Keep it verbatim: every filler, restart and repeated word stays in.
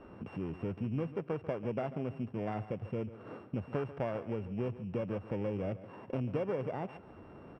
see. So if you've missed the first part, go back and listen to the last episode. The first part was with Deborah Fileta. And Deborah is actually